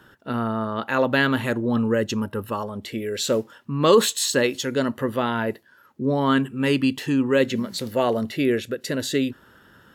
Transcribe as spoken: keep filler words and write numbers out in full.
Uh, Alabama had one regiment of volunteers. So most states are going to provide one, maybe two regiments of volunteers, but Tennessee